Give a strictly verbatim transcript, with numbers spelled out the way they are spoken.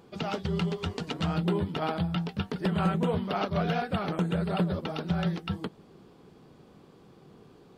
Magumba, collect and get out of an eye.